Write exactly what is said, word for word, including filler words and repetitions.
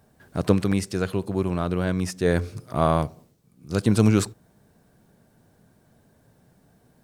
na tomto místě, za chvilku budou na druhém místě a zatímco můžu